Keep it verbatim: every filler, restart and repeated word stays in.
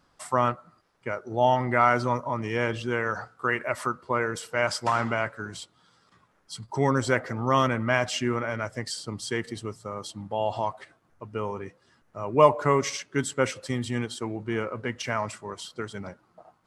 front. Got long guys on, on the edge there, great effort players, fast linebackers, some corners that can run and match you, and, and I think some safeties with uh, some ball hawk ability. Uh, well coached, good special teams unit, so will be a, a big challenge for us Thursday night.